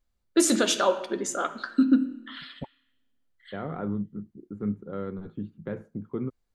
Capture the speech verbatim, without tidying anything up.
Bisschen verstaubt, würde ich sagen. Ja, also das sind äh, natürlich die besten Gründe.